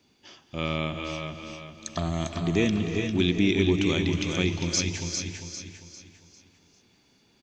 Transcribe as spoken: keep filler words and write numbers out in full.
uh, uh, and then we'll be able to identify concepts.